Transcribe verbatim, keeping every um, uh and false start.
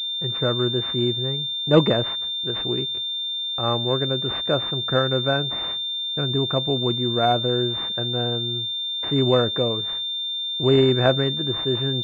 and Trevor this evening. No guest this week. Um, we're going to discuss some current events, going to do a couple Would You Rathers, and then see where it goes. We have made the decision